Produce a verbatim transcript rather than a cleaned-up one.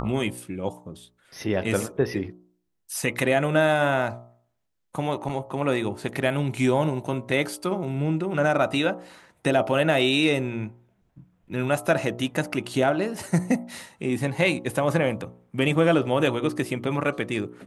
muy flojos. Sí, Es, actualmente sí. Se crean una, ¿cómo, cómo, cómo lo digo? Se crean un guión, un contexto, un mundo, una narrativa, te la ponen ahí en, en unas tarjeticas cliqueables y dicen, hey, estamos en evento, ven y juega los modos de juegos que siempre hemos repetido.